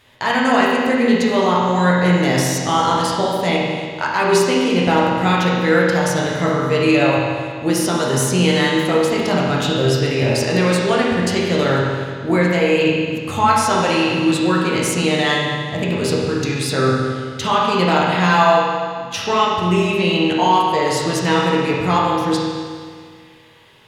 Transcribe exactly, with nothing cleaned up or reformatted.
I don't know. I think they're going to do a lot more in this, uh, on this whole thing. I-, I was thinking about the Project Veritas undercover video with some of the C N N folks. They've done a bunch of those videos. And there was one in particular where they caught somebody who was working at C N N, I think it was a producer, talking about how Trump leaving office was now going to be a problem for